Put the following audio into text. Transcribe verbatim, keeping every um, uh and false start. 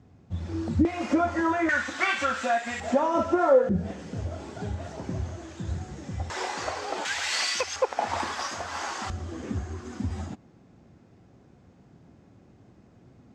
Dean Cook, your leader. Spencer second. John third.